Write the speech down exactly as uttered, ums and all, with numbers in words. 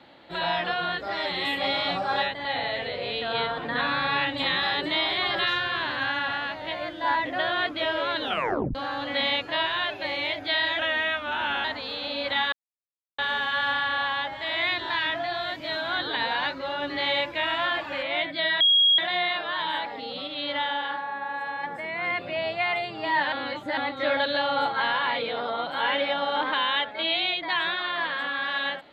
चुड़लो आयो आयो हाथी दांत